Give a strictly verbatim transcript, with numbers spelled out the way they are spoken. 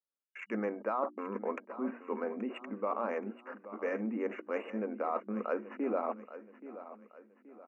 Stimmen Daten und Prüfsummen nicht überein, werden die entsprechenden Daten als fehlerhaft